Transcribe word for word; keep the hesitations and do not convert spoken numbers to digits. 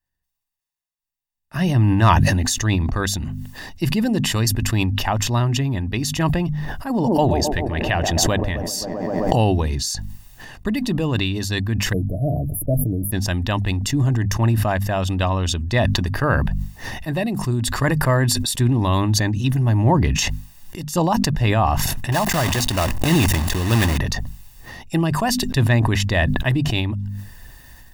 I am not an extreme person. If given the choice between couch lounging and base jumping, I will always pick my couch in sweatpants. Always. Predictability is a good trait to have, especially since I'm dumping two hundred twenty-five thousand dollars of debt to the curb. And that includes credit cards, student loans, and even my mortgage. It's a lot to pay off, and I'll try just about anything to eliminate it. In my quest to vanquish debt, I became